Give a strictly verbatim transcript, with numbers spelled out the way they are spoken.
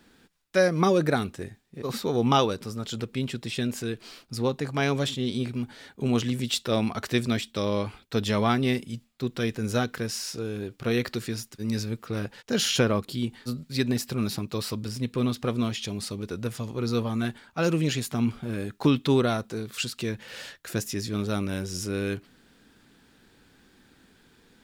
Te małe granty, słowo małe, to znaczy do pięciu tysięcy złotych, mają właśnie im umożliwić tą aktywność, to, to działanie i tutaj ten zakres projektów jest niezwykle też szeroki. Z jednej strony są to osoby z niepełnosprawnością, osoby te defaworyzowane, ale również jest tam kultura, te wszystkie kwestie związane z